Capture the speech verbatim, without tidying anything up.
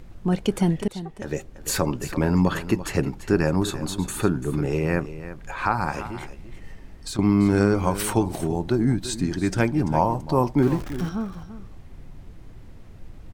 Marketenter. Jeg vet sannelig ikke, men marketenter, det er noe sånt som følger med hærer, som uh, har forrådet utstyret de trenger, mat og alt mulig. Aha.